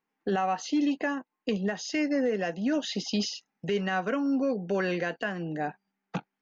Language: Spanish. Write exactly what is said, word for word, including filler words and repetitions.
La basílica es la sede de la Diócesis de Navrongo-Bolgatanga.